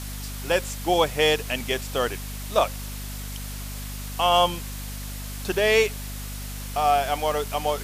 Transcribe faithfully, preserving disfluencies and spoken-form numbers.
let's go ahead and get started. Look, um, today uh, I'm gonna I'm gonna